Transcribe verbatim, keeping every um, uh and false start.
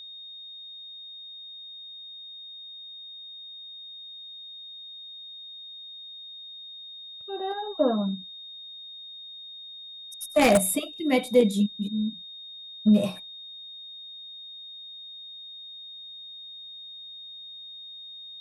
Caramba. É, sempre mete dedinho. É.